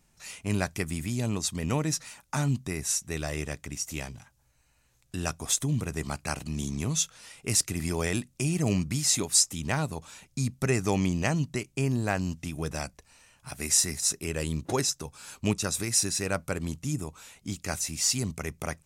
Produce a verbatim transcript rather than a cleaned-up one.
en la que vivían los menores antes de la era cristiana. La costumbre de matar niños, escribió él, era un vicio obstinado y predominante en la antigüedad. A veces era impuesto, muchas veces era permitido y casi siempre practicado.